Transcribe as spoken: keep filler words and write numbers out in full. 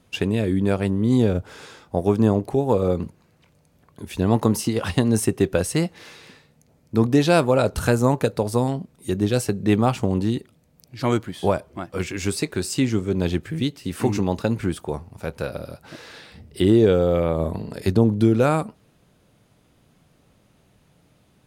enchaîné à une heure et demie, euh, on revenait en cours, euh, finalement comme si rien ne s'était passé. Donc déjà, voilà, treize ans, quatorze ans, il y a déjà cette démarche où on dit... J'en veux plus. Ouais, ouais. Je, je sais que si je veux nager plus vite, il faut mmh. que je m'entraîne plus, quoi, en fait. Euh, et, euh, et donc de là...